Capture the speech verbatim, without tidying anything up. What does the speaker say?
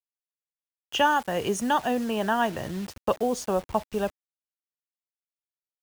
Java is not only an island, but also a popular